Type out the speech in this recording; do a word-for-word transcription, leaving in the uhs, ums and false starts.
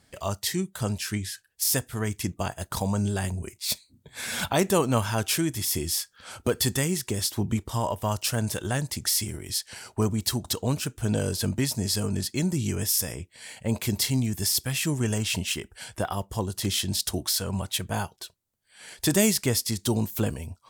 are two countries separated by a common language. I don't know how true this is, but today's guest will be part of our Transatlantic series, where we talk to entrepreneurs and business owners in the U S A and continue the special relationship that our politicians talk so much about. Today's guest is Dawn Fleming,